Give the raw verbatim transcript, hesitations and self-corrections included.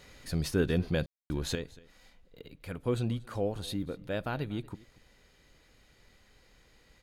som i stedet endte med at tage U S A. Kan du prøve sådan lige kort at sige, hvad, hvad var det, vi ikke kunne